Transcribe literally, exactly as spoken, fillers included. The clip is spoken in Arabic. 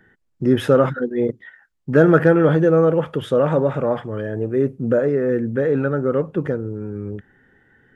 دي بصراحة يعني ده المكان الوحيد اللي انا روحته بصراحة بحر احمر. يعني بقيت باقي الباقي اللي انا جربته كان